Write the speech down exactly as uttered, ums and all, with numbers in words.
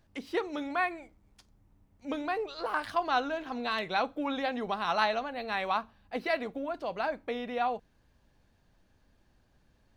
ไอ้เหี้ยมึงแม่งมึงแม่งลากเข้ามาเรื่องทำงานอีกแล้วกูเรียนอยู่มหาลัยแล้วมันยังไงวะไอ้เหี้ยเดี๋ยวกูก็จบแล้วอีกปีเดียว